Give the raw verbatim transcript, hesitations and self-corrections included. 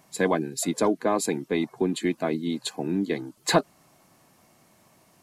社運人士鄒家成被判處第二重刑七